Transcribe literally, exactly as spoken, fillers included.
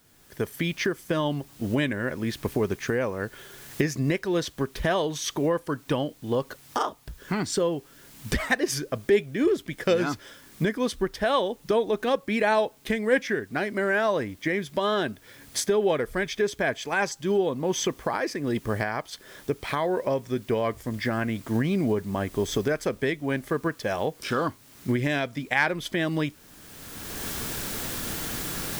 The feature film winner, at least before the trailer, is Nicholas Britell's score for Don't Look Up. Hmm. So that is a big news because yeah. Nicholas Britell, Don't Look Up, beat out King Richard, Nightmare Alley, James Bond, Stillwater, French Dispatch, Last Duel, and most surprisingly, perhaps, The Power of the Dog from Johnny Greenwood, Michael. So that's a big win for Britell. Sure. We have The Addams Family.